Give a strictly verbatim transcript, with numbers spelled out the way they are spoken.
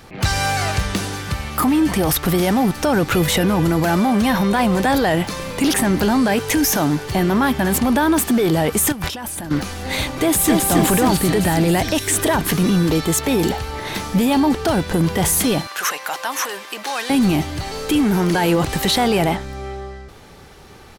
Kom in till oss på Via Motor och provkör någon av våra många Hyundai-modeller. Till exempel Hyundai Tucson, en av marknadens modernaste bilar i S U V-klassen. Dessutom får du alltid det där lilla extra för din inbytesbil. Via motor punkt se, Projektgatan sju i Borlänge. Din Hyundai återförsäljare.